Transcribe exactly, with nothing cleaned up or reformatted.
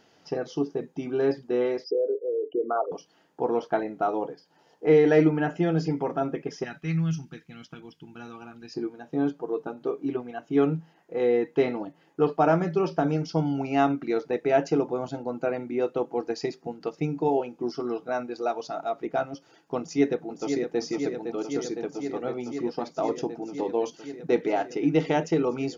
ser susceptibles de ser eh, quemados por los calentadores. Eh, la iluminación es importante que sea tenue, es un pez que no está acostumbrado a grandes iluminaciones, por lo tanto iluminación eh, tenue. Los parámetros también son muy amplios, de pH lo podemos encontrar en biotopos de seis punto cinco o incluso en los grandes lagos africanos con siete punto siete, siete punto ocho, siete punto nueve, incluso hasta ocho punto dos de pH. Y de G H lo mismo.